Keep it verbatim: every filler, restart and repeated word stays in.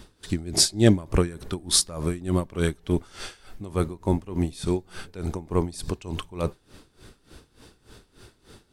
Więc nie ma projektu ustawy i nie ma projektu nowego kompromisu. Ten kompromis z początku lat